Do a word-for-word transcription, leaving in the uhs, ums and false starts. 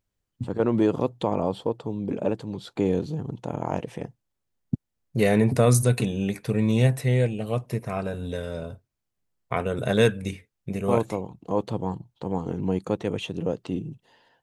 فكانوا بيغطوا على أصواتهم بالآلات الموسيقية زي ما انت عارف يعني. يعني انت قصدك الالكترونيات هي اللي غطت على ال على الآلات دي اه دلوقتي؟ طبعا، اه طبعا طبعا المايكات يا باشا دلوقتي